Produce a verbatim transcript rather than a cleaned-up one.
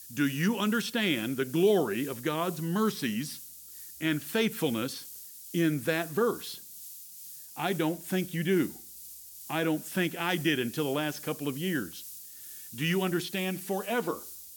Do you understand the glory of God's mercies and faithfulness in that verse? I don't think you do. I don't think I did until the last couple of years. Do you understand forever